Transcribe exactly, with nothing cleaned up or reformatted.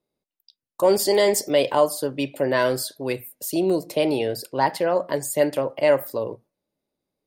Consonants may also be pronounced with simultaneous lateral and central airflow.